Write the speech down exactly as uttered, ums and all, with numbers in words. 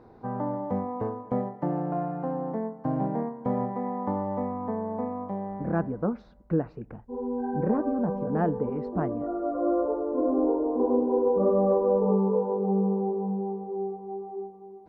Radio dos Clásica, Radio Nacional de España.